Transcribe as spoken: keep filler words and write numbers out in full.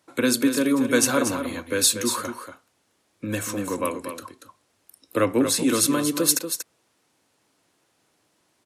Presbyterium bez harmonie, bez ducha. Nefungovalo by to. Probouzí rozmanitost